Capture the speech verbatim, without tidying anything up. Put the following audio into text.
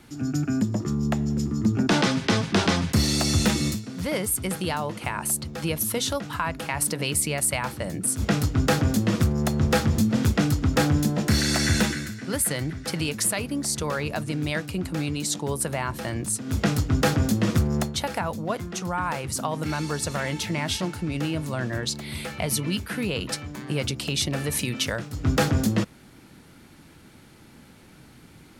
This is the Owlcast, the official podcast of A C S Athens. Listen to the exciting story of the American Community Schools of Athens. Check out what drives all the members of our international community of learners as we create the education of the future.